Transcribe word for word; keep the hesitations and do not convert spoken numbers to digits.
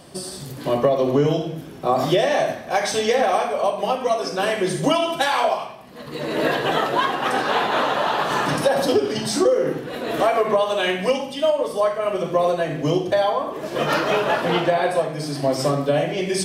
My brother Will. Uh, yeah, actually, yeah. I, uh, my brother's name is Willpower. It's absolutely true. I have a brother named Will. Do you know what it was like going with a brother named Willpower? And your dad's like, this is my son Damien. This